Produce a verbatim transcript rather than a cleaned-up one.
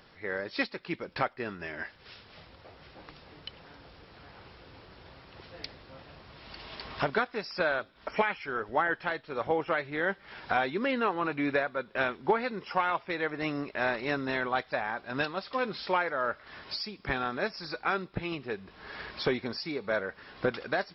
here. It's just to keep it tucked in there. I've got this uh, flasher wire tied to the hose right here. Uh, you may not want to do that, but uh, go ahead and trial fit everything uh, in there like that. And then let's go ahead and slide our seat pan on. This is unpainted, so you can see it better. But that's